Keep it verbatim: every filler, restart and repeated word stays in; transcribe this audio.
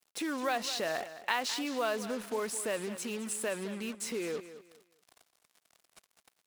to Russia as she was before seventeen seventy-two.